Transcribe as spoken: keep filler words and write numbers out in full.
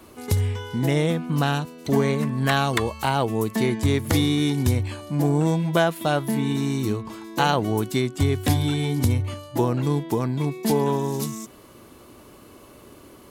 Nema pue nawo awo jeje vinye mumba favio awo jeje vinye bonu bonu po.